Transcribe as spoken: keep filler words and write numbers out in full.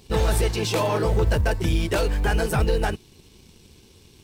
弄我设计笑容，我得得地头，哪能上头哪？